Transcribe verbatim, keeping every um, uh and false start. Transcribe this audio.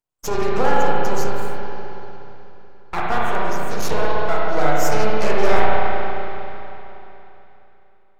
So the plan of Joseph, apart from his vision that we have seen earlier,